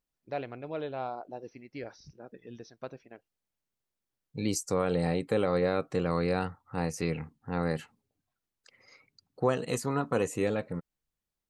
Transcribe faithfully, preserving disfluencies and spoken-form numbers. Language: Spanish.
Dale, mandémosle la- las definitivas, la de- el desempate final. Listo, vale, ahí te la voy a, te la voy a, a decir. A ver, ¿cuál es una parecida a la que